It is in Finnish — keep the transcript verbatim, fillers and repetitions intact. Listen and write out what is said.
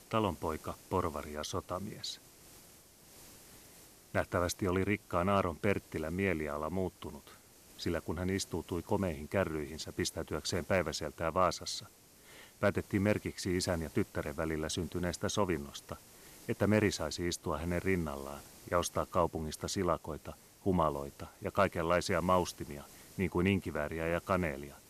talonpoika, porvari ja sotamies. Nähtävästi oli rikkaan Aaron Perttilän mieliala muuttunut, sillä kun hän istuutui komeihin kärryihinsä pistäytyäkseen päiväseltään Vaasassa, päätettiin merkiksi isän ja tyttären välillä syntyneestä sovinnosta, että Meri saisi istua hänen rinnallaan ja ostaa kaupungista silakoita, humaloita ja kaikenlaisia maustimia, niin kuin inkivääriä ja kaneelia,